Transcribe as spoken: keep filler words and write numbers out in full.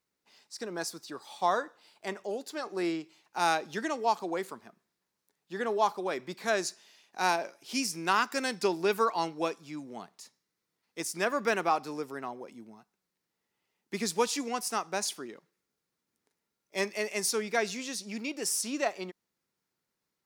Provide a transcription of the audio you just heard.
It's going to mess with your heart. And ultimately, uh, you're going to walk away from him. You're going to walk away because uh, he's not going to deliver on what you want. It's never been about delivering on what you want. Because what you want's not best for you. And, and, and so you guys, you just, you need to see that in your